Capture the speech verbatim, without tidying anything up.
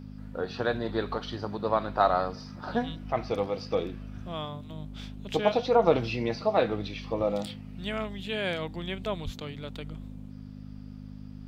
średniej wielkości zabudowany taras. Tam se rower stoi. A, no. Znaczy, to po co ci rower w zimie? Schowaj go gdzieś w cholerę. Nie mam gdzie, ogólnie w domu stoi dlatego.